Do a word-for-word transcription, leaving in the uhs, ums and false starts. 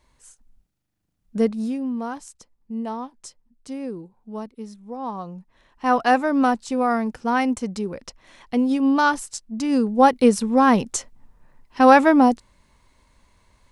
that you must not do what is wrong, however much you are inclined to do it, and you must do what is right, however much